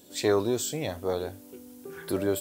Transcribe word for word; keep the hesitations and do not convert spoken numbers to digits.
şey oluyorsun ya böyle duruyorsun.